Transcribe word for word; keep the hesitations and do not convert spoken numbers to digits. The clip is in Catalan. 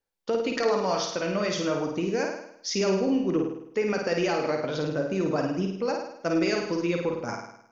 Tot i que la mostra no és una botiga, si algun grup té material representatiu vendible, també el podria portar.